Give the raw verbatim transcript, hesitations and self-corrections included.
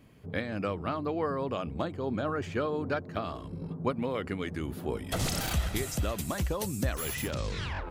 And around the world on Mike O'Mara Show dot com. What more can we do for you? It's the Mike O'Mara Show.